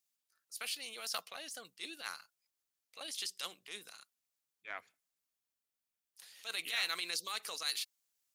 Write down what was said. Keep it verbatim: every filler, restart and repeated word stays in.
Especially in U S L, players don't do that. Players just don't do that. Yeah. But again, yeah. I mean, as Michael's actually